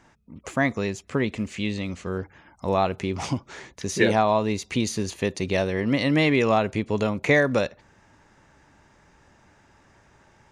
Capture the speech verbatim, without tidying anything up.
frankly, it's pretty confusing for a lot of people to see yeah. how all these pieces fit together. And, and maybe a lot of people don't care, but